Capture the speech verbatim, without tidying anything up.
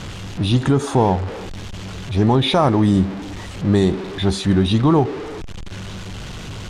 Gicle fort. J'ai mon châle, oui, mais je suis le gigolo.